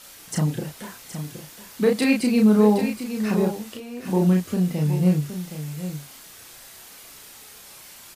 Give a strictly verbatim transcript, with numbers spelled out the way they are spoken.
정도였다. 정도였다. 메뚜기 튀김으로 가볍게 몸을 푼 대회는